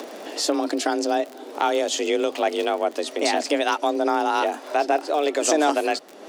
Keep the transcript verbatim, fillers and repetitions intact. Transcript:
Someone can translate. Oh, yeah, so you look like you know what has been yeah, said. Yeah, let's give it that one, then I like that. Yeah, that, that's only goes on for the next...